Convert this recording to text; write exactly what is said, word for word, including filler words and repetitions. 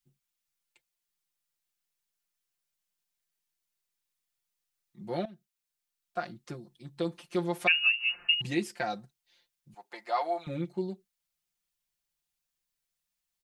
Bom, tá, então, então o que, que eu vou fazer? Subir a escada. Vou pegar o homúnculo.